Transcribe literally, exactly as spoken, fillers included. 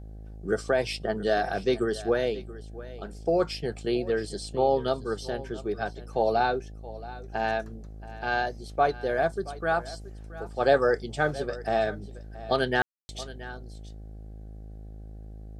refreshed and uh, a vigorous way. Unfortunately, there's a small number of centres we've had to call out, um, uh, despite their efforts perhaps, but whatever, in terms of um, unannounced